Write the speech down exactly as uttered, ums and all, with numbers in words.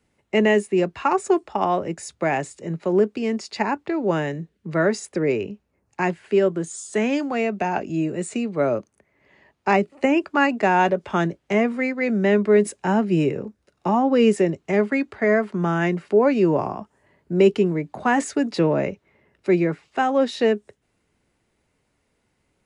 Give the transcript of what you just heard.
And as the Apostle Paul expressed in Philippians chapter one, verse three, I feel the same way about you as he wrote, I thank my God upon every remembrance of you, always in every prayer of mine for you all, making requests with joy for your fellowship